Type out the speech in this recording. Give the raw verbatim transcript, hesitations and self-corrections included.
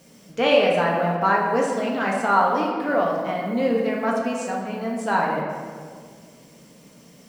Day as I went by whistling, I saw a leaf curled and knew there must be something inside it.